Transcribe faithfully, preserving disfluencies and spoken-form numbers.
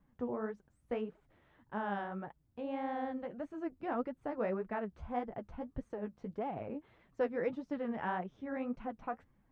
stores safe. Um, and this is a you know a good segue. We've got a TED a TED episode today. So if you're interested in uh, hearing TED Talks